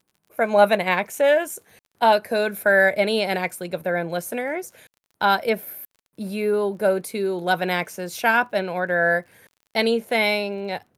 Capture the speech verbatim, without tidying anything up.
from Love and Axes, uh, code for any N X League of Their Own listeners. Uh, if you go to Love and Axes shop and order anything